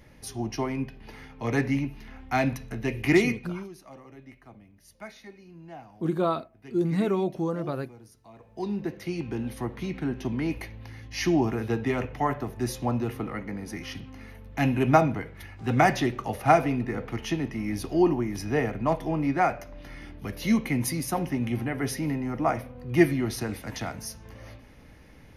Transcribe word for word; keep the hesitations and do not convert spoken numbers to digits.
who joined already, and the great news are already coming, especially now. 우리가 은혜로 구원을 받았. are on the table for people to make sure that they are part of this wonderful organization. And remember, the magic of having the opportunity is always there. Not only that, but you can see something you've never seen in your life. Give yourself a chance.